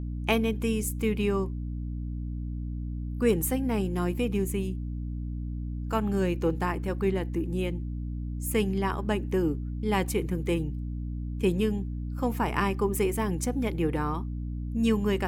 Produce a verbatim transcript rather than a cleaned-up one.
en en tê Studio. Quyển sách này nói về điều gì? Con người tồn tại theo quy luật tự nhiên. Sinh lão bệnh tử là chuyện thường tình. Thế nhưng không phải ai cũng dễ dàng chấp nhận điều đó. Nhiều người cảm